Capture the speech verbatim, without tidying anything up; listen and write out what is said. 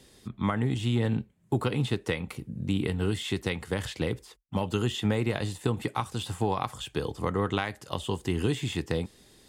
Maar nu zie je een Oekraïense tank die een Russische tank wegsleept. Maar op de Russische media is het filmpje achterstevoren afgespeeld, waardoor het lijkt alsof die Russische tank